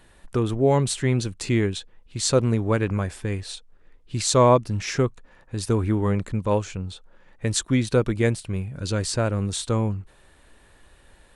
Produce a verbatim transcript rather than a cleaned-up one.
Those warm streams of tears, he suddenly wetted my face. He sobbed and shook as though he were in convulsions, and squeezed up against me as I sat on the stone.